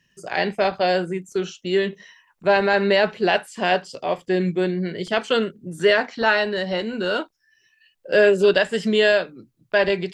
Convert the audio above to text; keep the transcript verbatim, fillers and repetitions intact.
Es ist einfacher, sie zu spielen, weil man mehr Platz hat auf den Bünden. Ich habe schon sehr kleine Hände, äh, so dass ich mir bei der